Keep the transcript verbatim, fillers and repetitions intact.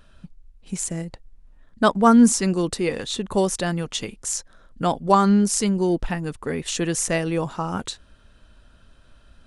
he said. "Not one single tear should course down your cheeks. Not one single pang of grief should assail your heart.